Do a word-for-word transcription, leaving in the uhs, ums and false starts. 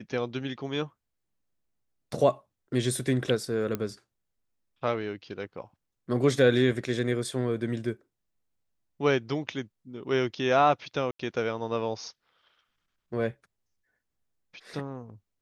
T'étais en deux mille combien? trois. Mais j'ai sauté une classe euh, à la base. Ah oui, ok, d'accord. Mais en gros, j'étais allé avec les générations euh, deux mille deux. Ouais, donc les... Ouais, ok. Ah putain, ok, t'avais un an d'avance. Ouais. Putain.